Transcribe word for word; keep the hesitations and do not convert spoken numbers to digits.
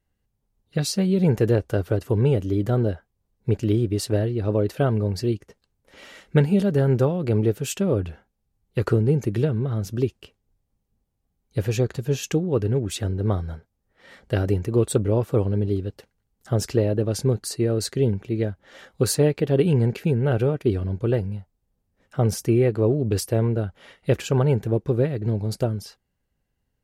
Jag säger inte detta för att få medlidande. Mitt liv i Sverige har varit framgångsrikt. Men hela den dagen blev förstörd. Jag kunde inte glömma hans blick. Jag försökte förstå den okände mannen. Det hade inte gått så bra för honom i livet. Hans kläder var smutsiga och skrynkliga och säkert hade ingen kvinna rört vid honom på länge. Hans steg var obestämda eftersom han inte var på väg någonstans.